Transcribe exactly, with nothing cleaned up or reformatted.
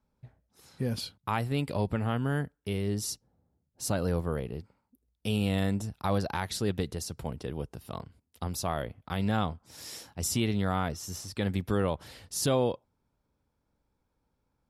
Yes. I think Oppenheimer is slightly overrated. And I was actually a bit disappointed with the film. I'm sorry. I know. I see it in your eyes. This is going to be brutal. So